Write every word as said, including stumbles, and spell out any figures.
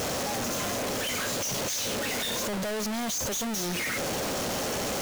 Когда узнаешь, скажи мне.